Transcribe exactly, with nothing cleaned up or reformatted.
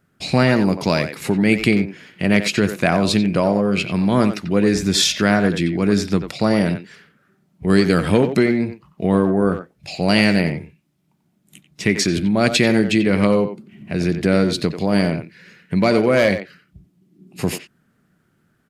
plan look like for making an extra one thousand dollars a month? What is the strategy? What is the plan? We're either hoping or we're planning. It takes as much energy to hope as it does to plan. And by the way, for